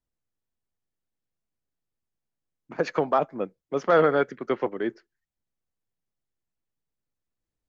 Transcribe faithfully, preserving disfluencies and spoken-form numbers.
Vais com Batman? Mas Spider-Man não é tipo o teu favorito?